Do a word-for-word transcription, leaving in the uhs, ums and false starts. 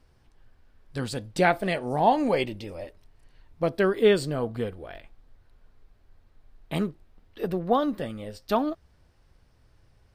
There's a definite wrong way to do it, but there is no good way. And the one thing is, don't